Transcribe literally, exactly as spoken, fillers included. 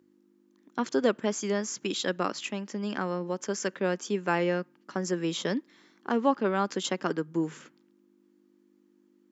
After the President's speech about strengthening our water security via conservation, I walked around to check out the booth